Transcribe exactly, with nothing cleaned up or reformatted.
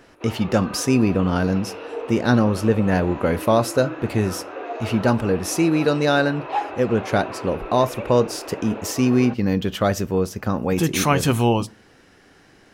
If you dump seaweed on islands, the animals living there will grow faster, because if you dump a load of seaweed on the island, it will attract a lot of arthropods to eat the seaweed. You know, detritivores, they can't wait to eat it. Detritivores.